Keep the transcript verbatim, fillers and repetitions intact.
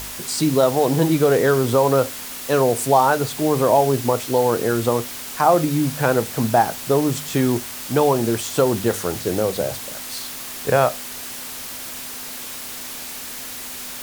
at sea level, and then you go to Arizona and it'll fly. The scores are always much lower in Arizona. How do you kind of combat those two, knowing they're so different in those aspects? Yeah.